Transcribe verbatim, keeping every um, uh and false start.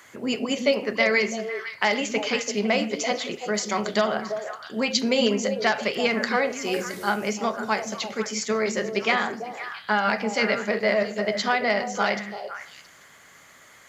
We, we think that there is at least a case to be made potentially for a stronger dollar, which means that for E M currencies, um, it's not quite such a pretty story as it began. Uh, I can say that for the for the China side,